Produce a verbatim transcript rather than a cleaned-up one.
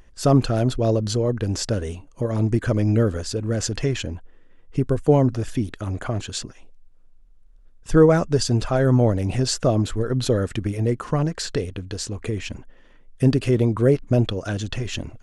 Sometimes, while absorbed in study or on becoming nervous at recitation, he performed the feat unconsciously. Throughout this entire morning his thumbs were observed to be in a chronic state of dislocation, indicating great mental agitation